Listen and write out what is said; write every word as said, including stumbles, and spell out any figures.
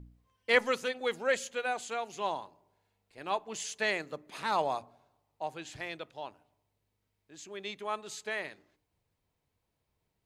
Everything we've rested ourselves on cannot withstand the power of his hand upon it. This we need to understand.